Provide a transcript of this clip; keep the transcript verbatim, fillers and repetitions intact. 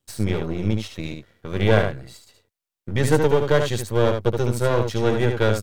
смелые мечты в реальность. Без этого качества потенциал человека